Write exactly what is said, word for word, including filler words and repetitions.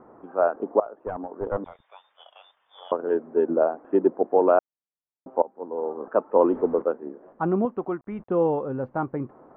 E qua siamo veramente della fede popolare del popolo cattolico bavarese. Hanno molto colpito la stampa internazionale